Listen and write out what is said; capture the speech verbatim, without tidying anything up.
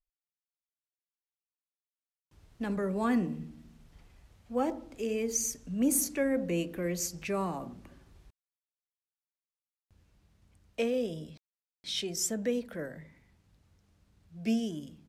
Number one. What is Mister Baker's job? A. She's a baker. B.